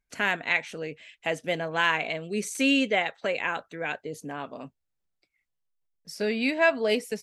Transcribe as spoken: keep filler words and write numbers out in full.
time actually has been a lie. And we see that play out throughout this novel. So you have laced this